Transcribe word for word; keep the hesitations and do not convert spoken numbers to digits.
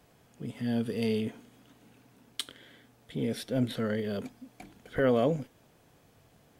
we have a P S, I'm sorry, a parallel